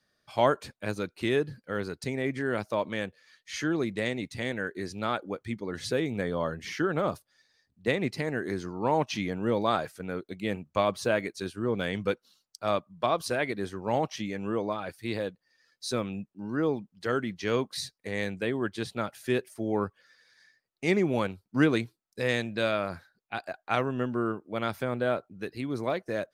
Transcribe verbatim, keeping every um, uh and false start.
heart as a kid or as a teenager, I thought, man, surely Danny Tanner is not what people are saying they are. And sure enough, Danny Tanner is raunchy in real life. And uh, again, Bob Saget's his real name, but uh, Bob Saget is raunchy in real life. He had some real dirty jokes, and they were just not fit for anyone, really. And uh, I, I remember when I found out that he was like that,